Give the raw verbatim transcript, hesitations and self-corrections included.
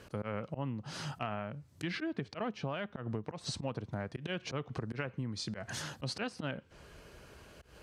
Он а, бежит, и второй человек как бы просто смотрит на это и дает человеку пробежать мимо себя. Но, соответственно,